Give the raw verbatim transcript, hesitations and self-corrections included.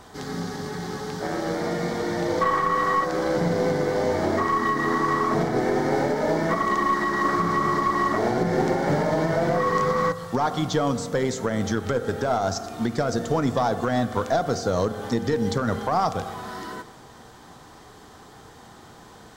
Rocky Jones Space Ranger bit the dust because at twenty-five grand per episode, it didn't turn a profit.